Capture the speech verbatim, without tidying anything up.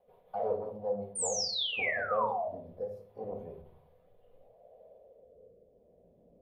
aérodynamiquement pour atteindre des vitesses élevées.